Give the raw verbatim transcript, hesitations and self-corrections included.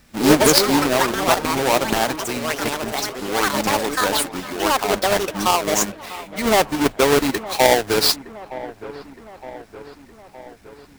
This email will automatically take your email address for your contact information. You have the ability to call this